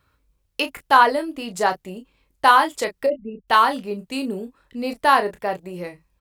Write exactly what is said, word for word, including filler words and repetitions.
ਇੱਕ ਤਾਲਮ ਦੀ ਜਾਤੀ ਤਾਲ ਚੱਕਰ ਦੀ ਤਾਲ ਗਿਣਤੀ ਨੂੰ ਨਿਰਧਾਰਤ ਕਰਦੀ ਹੈ।